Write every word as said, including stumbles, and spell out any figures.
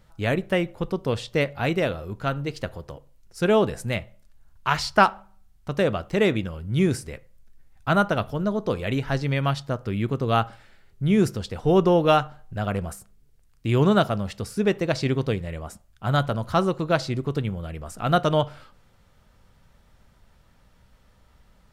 やりたいこととしてアイデアが浮かんできたこと、それをですね、明日、例えばテレビのニュースで、あなたがこんなことをやり始めましたということが、ニュースとして報道が流れます。で、世の中の人すべてが知ることになります。あなたの家族が知ることにもなります。あなたの